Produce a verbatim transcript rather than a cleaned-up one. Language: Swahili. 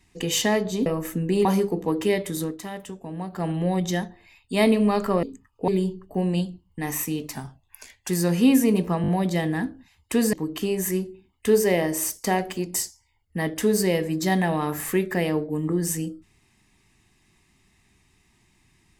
Mchekeshaji elfu mbili wahi kupokea tuzo tatu kwa mwaka mmoja, yani mwaka wa elfu mbili kumi na sita. Tuzo hizi ni pamoja na tuzo ya Pukizi, tuzo ya Starkit na tuzo ya vijana wa Afrika ya ugunduzi.